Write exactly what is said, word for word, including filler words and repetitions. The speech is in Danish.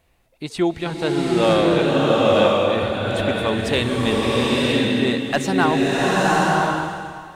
Etiopier, der hedder... Øh, undskyld for udtalen, men... Øh, Atanau.